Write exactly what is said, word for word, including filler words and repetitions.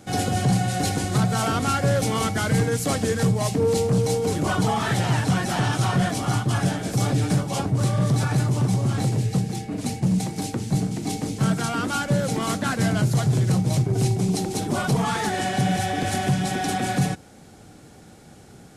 Mataramare mo karele sojere wobo. Iwo mo ya mataramare mo karele sojere wobo. Mataramare mo karele sojere wobo. Iwo mo ya.